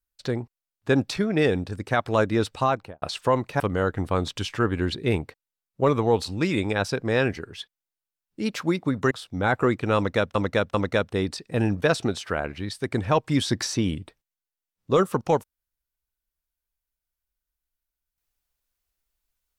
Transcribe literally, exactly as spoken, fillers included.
Then tune in to the Capital Ideas podcast from American Funds Distributors, Incorporated, one of the world's leading asset managers. Each week, we bring macroeconomic economic updates and investment strategies that can help you succeed. Learn from portfolio.